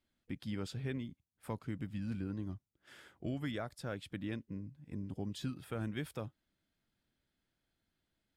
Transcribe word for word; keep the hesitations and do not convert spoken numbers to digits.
begiver sig hen i for at købe hvide ledninger. Ove jagter ekspedienten en rumtid, før han vifter